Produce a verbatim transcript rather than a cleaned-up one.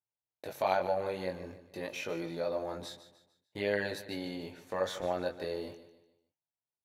to five only and didn't show you the other ones. Here is the first one that they